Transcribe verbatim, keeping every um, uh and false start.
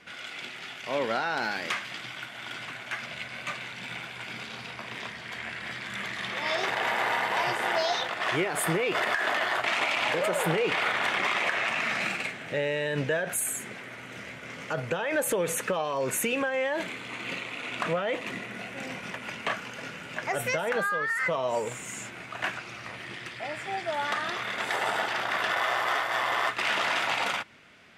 All right. Yeah, snake. That's a snake. And that's a dinosaur skull. See, Maya? Right? A dinosaur skull.